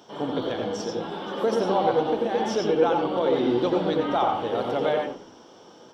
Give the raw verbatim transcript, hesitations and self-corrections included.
competenze. Queste nuove competenze verranno poi documentate attraverso